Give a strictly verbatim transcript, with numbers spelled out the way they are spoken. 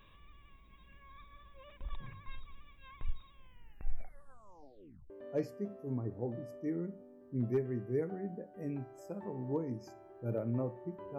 I speak to my Holy Spirit in very varied and subtle ways that are not picked